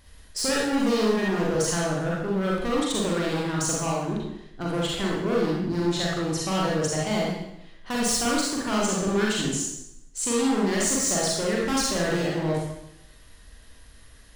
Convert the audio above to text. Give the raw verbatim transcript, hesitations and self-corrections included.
Certainly the younger nobles, however, who were opposed to the reigning House of Holland, of which Count William, young Jacqueline's father, was the head, had espoused the cause of the merchants, seeing in their success greater prosperity and wealth